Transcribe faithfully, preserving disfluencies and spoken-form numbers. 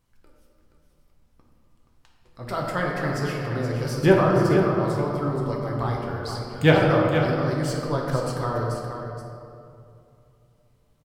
I'm, t- I'm trying to transition from music. This is yeah, part of the I was going through like my binders. Yeah, I, know, yeah. I, I used to collect Cubs cards.